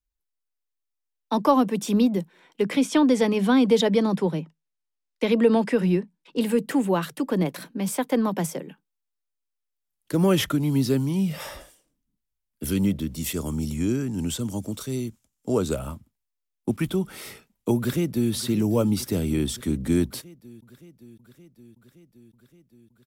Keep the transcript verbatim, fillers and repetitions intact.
Encore un peu timide, le Christian des années vingt est déjà bien entouré. Terriblement curieux, il veut tout voir, tout connaître, mais certainement pas seul. Comment ai-je connu mes amis ? Venus de différents milieux, nous nous sommes rencontrés au hasard, ou plutôt au gré de ces lois mystérieuses que Goethe